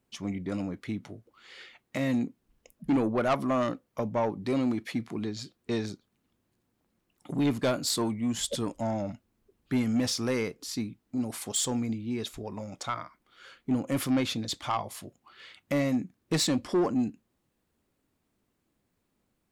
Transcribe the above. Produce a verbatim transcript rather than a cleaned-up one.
when you're dealing with people. And, you know, what I've learned about dealing with people is, is we've gotten so used to um being misled, see, you know, for so many years, for a long time. You know, information is powerful. And it's important